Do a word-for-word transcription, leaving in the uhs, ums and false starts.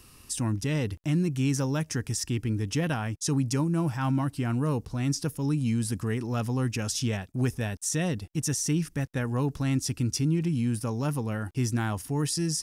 Storm dead, and the Gaze Electric escaping the Jedi, so we don't know how Marchion Ro plans to fully use the Great Leveler just yet. With that said, it's a safe bet that Ro plans to continue to use the Leveler, his Nihil forces,